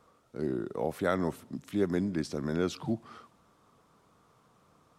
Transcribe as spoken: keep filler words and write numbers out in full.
øh, og fjerne nogle flere ventelister, end man ellers kunne.